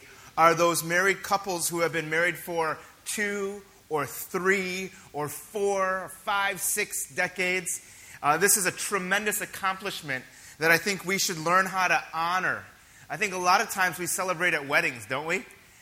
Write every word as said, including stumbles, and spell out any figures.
are those married couples who have been married for two or three or four or five, six decades. Uh, this is a tremendous accomplishment that I think we should learn how to honor. I think a lot of times we celebrate at weddings, don't we?